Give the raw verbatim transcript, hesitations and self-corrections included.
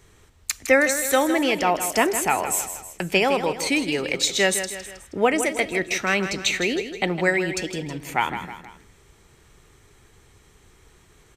There are so many adult stem cells available to you. It's just, what is it that you're trying to treat and where are you taking them from?